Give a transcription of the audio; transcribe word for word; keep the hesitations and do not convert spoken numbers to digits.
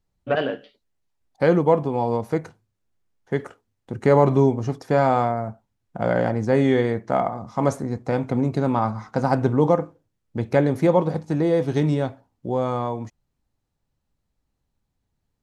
بلد. حلو برضو موضوع، فكر فكر. تركيا برضو شفت فيها آه، يعني زي بتاع خمس ايام كاملين كده مع كذا حد بلوجر بيتكلم فيها برضو، حته اللي هي في غينيا و-